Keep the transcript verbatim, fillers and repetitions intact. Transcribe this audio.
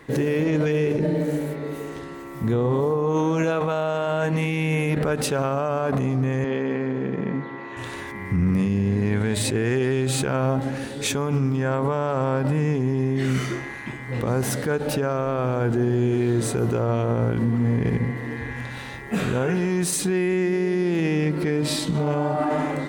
देवे गौरवाणी पचादिने निर्विशेषा शून्यवादी Paskatyade Sadarne Jai Shri Krishna